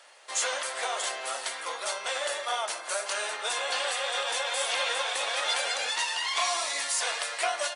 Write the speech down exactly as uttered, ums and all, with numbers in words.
Czekasz na nikogo, nie ma P T V. Ojcze,